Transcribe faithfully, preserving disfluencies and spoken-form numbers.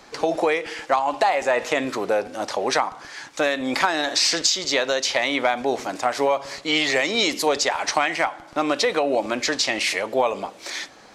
头盔，然后戴在天主的头上。对，你看十七节的前一半部分，他说以仁义做甲穿上。那么这个我们之前学过了嘛？